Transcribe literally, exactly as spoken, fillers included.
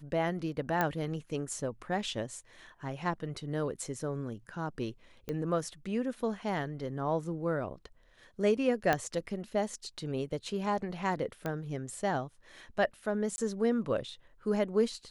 bandied about anything so precious. I happen to know it's his only copy, in the most beautiful hand in all the world. Lady Augusta confessed to me that she hadn't had it from himself, but from Missus Wimbush, who had wished